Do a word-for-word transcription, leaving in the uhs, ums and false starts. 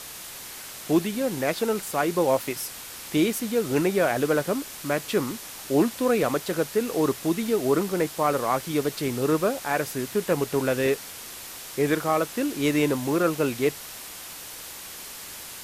புதிய நேஷனல் சைபர் ஆபீஸ், தேசிய இணைய அலுவலகம் மற்றும் உள்துறை அமைச்சகத்தில் ஒரு புதிய ஒருங்கிணைப்பாளர் ஆகியவற்றை நிறுவ அரசு திட்டமிட்டுள்ளது. எதிர்காலத்தில் ஏதேனும் மீறல்கள் ஏற்ப